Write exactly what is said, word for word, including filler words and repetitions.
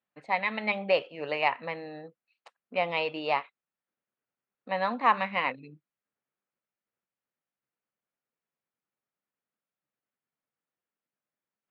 ฉันน่ะมันยังเด็กอยู่เลยอะ มัน ยังไงดีอะ มันต้องทำอาหาร